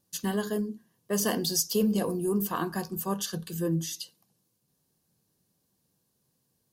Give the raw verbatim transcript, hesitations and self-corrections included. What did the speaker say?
schnelleren, besser im System der Union verankerten Fortschritt gewünscht.